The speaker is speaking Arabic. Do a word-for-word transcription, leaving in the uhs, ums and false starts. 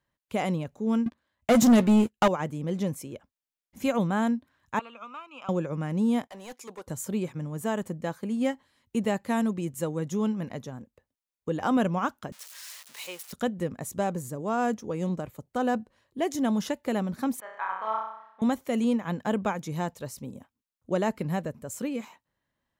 كأن يكون أجنبي أو عديم الجنسية. في عمان على العماني أو العمانية أن يطلبوا تصريح من وزارة الداخلية إذا كانوا بيتزوجون من أجانب، والأمر معقد بحيث تقدم أسباب الزواج وينظر في الطلب لجنة مشكلة من خمسة أعضاء ممثلين عن أربع جهات رسمية، ولكن هذا التصريح